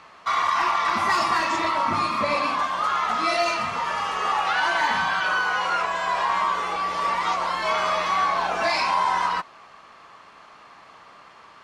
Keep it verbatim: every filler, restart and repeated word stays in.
I'm Southside Jamaica Queens, baby. You get it? Alright. Great.